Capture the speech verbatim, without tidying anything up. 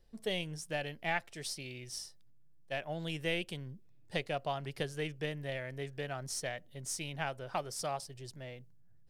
things that an actor sees that only they can pick up on because they've been there and they've been on set and seen how the how the sausage is made.